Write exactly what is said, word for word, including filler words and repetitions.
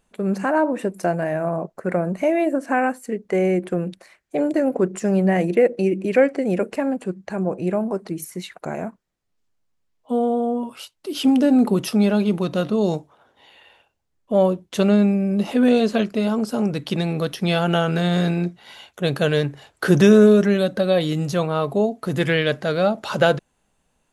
좀 살아보셨잖아요. 그런 해외에서 살았을 때 좀 힘든 고충이나 이래, 이, 이럴 땐 이렇게 하면 좋다, 뭐 이런 것도 있으실까요? 어, 히- 힘든 고충이라기보다도, 어, 저는 해외에 살 때 항상 느끼는 것 중에 하나는, 그러니까는 그들을 갖다가 인정하고 그들을 갖다가 받아들이는